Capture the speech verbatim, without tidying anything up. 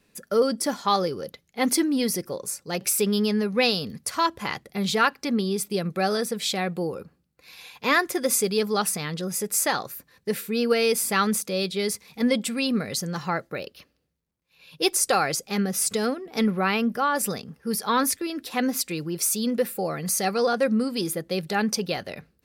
ode to Hollywood and to musicals like Singing in the Rain, Top Hat, and Jacques Demy's The Umbrellas of Cherbourg, and to the city of Los Angeles itself, the freeways, sound stages, and the dreamers in the heartbreak. It stars Emma Stone and Ryan Gosling, whose on-screen chemistry we've seen before in several other movies that they've done together,